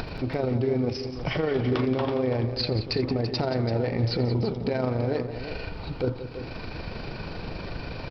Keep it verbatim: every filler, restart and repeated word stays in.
I'm kind of doing this hurriedly. Normally I'd sort of take my time at it and sort of look down at it, but